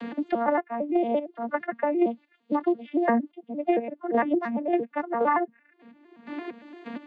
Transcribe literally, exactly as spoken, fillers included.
toda la calle, toda la calle, la policía, que tiene que ver con las imágenes del carnaval.